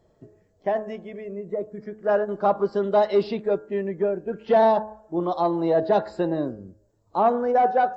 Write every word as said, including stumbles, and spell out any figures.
Kendi gibi nice küçüklerin kapısında eşik öptüğünü gördükçe bunu anlayacaksınız. Anlayacaksınız.